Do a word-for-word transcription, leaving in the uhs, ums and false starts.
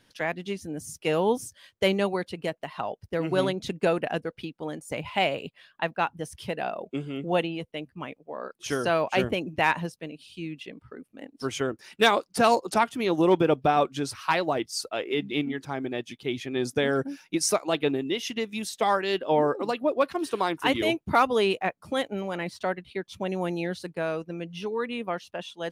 strategies and the skills, they know where to get the help. They're mm-hmm. willing to go to other people and say, hey, I've got this kiddo. Mm-hmm. What do you think might work? Sure, so sure. I think that has been a huge improvement. For sure. Now, tell talk to me a little bit about just highlights uh, in, in your time in education. Is there mm-hmm. it's like an initiative you started, or, or like what, what comes to mind for I you? I think probably at Clinton, when I started here twenty-one years ago, the majority of our special ed